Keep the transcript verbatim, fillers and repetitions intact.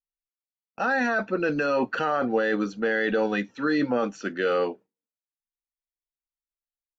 I happen to know Conway was married only three months ago.